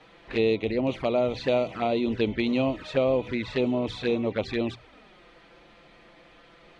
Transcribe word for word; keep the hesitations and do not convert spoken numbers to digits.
que queríamos falar xa hai un tempiño, xa o fixemos en ocasións